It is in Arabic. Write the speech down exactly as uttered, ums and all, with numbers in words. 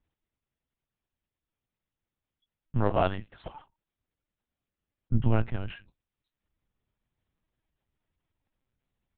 برافو عليك، صح. دورك يا باشا.